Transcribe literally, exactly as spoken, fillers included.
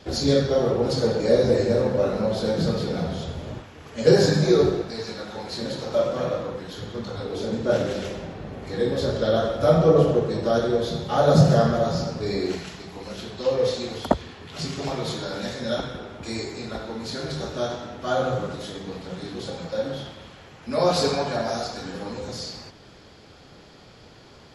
ciertas o algunas cantidades de dinero para no ser sancionados. En ese sentido, desde la Comisión Estatal para la Protección contra Riesgos Sanitarios, queremos aclarar tanto a los propietarios, a las cámaras de, de comercio, todos los giros, así como a la ciudadanía general, que en la Comisión Estatal para la Protección contra Riesgos Sanitarios no hacemos llamadas telefónicas